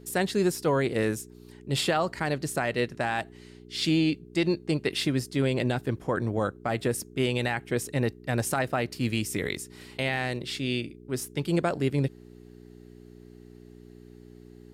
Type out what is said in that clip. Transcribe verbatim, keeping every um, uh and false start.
Essentially, the story is Nichelle kind of decided that she didn't think that she was doing enough important work by just being an actress in a, in a sci-fi T V series. And she was thinking about leaving the